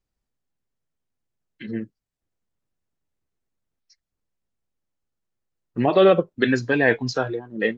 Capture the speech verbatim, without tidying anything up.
مهم. الموضوع ده بالنسبه لي هيكون سهل يعني، لان